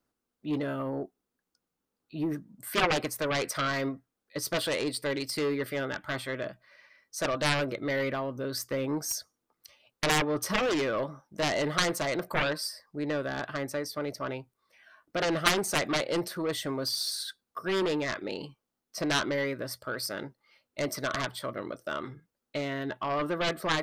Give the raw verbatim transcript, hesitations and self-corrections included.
you know, you feel like it's the right time, especially at age thirty-two, you're feeling that pressure to settle down, get married, all of those things. And I will tell you that in hindsight, and of course, we know that hindsight is twenty twenty, but in hindsight, my intuition was screaming at me to not marry this person and to not have children with them. And all of the red flags